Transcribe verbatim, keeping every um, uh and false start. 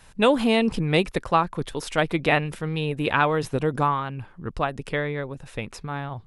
"No hand can make the clock which will strike again for me the hours that are gone," replied the carrier with a faint smile.